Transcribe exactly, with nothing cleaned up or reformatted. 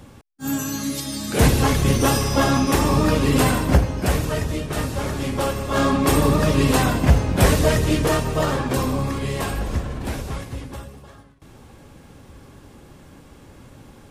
Ganpati Bappa Morya, Ganpati Ganpati Bappa Morya, Ganpati Bappa Morya.